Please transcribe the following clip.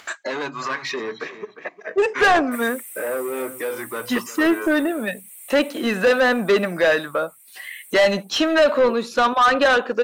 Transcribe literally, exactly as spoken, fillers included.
Evet, uzak şehir. Cidden mi? Evet, gerçekten çok Bir şey söyleyeyim mi? Tek izlemeyen benim galiba. Yani kimle konuşsam, hangi arkadaş